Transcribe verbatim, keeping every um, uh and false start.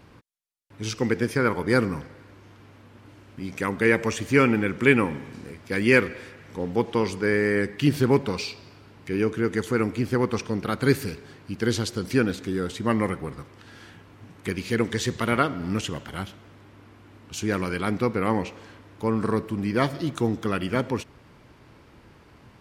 Eso es competencia del Gobierno. Y que aunque haya posición en el Pleno, que ayer, con votos de quince votos, que yo creo que fueron quince votos contra trece y tres abstenciones, que yo, si mal no recuerdo, que dijeron que se parara, no se va a parar. Eso ya lo adelanto, pero vamos, con rotundidad y con claridad. Pues